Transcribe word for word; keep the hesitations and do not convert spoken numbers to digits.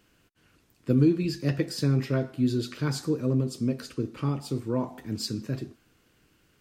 The movie's epic soundtrack uses classical elements mixed with parts of rock and synthetic.